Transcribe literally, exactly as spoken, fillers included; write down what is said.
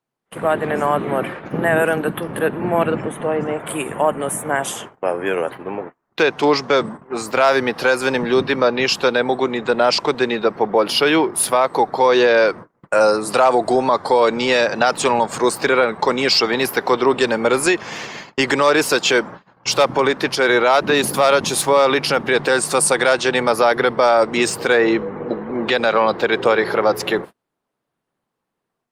godine na odmor. Ne verujem da tu mora da postoji neki odnos naš. Pa vjerovatno da mogu. Te tužbe zdravim i trezvenim ljudima ništa ne mogu ni da naškode ni da poboljšaju. Svako ko je zdravog uma, ko nije nacionalno frustriran, ko nije šovinista, ko druge ne mrzi, ignorisat će šta političari rade i stvarat će svoja lična prijateljstva sa građanima Zagreba, Istre i generalno teritoriji Hrvatske.